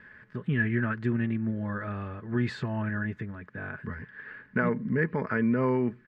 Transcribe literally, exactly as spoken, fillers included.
you know, you're not doing any more uh, resawing or anything like that. Right. Now, maple, I know